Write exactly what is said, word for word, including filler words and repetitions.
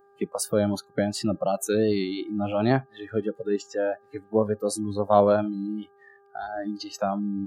po swojemu, skupiając się na pracy i, i na żonie. Jeżeli chodzi o podejście, takie w głowie to zluzowałem i, i gdzieś tam